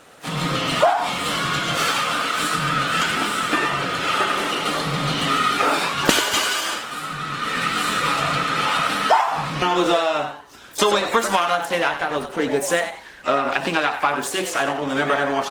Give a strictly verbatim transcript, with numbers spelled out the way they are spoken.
I was uh. So wait, first of all, I'd say that I thought that was a pretty good set. Uh, I think I got five or six. I don't really remember. I haven't watched.